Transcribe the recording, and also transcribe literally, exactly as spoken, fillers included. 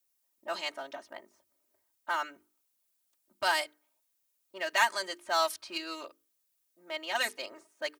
no hands-on adjustments. Um, but, you know, that lends itself to many other things. Like,